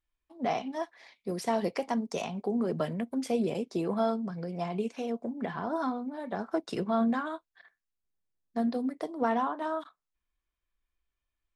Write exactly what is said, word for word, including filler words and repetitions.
Đáng á, dù sao thì cái tâm trạng của người bệnh nó cũng sẽ dễ chịu hơn, mà người nhà đi theo cũng đỡ hơn á, đỡ khó chịu hơn đó, nên tôi mới tính qua đó đó.